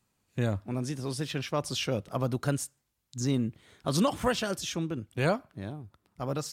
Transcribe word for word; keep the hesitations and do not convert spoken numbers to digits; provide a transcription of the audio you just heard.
Ja. Und dann sieht das aus, als hätte ich ein schwarzes Shirt. Aber du kannst sehen, also noch fresher, als ich schon bin. Ja? Ja. Aber das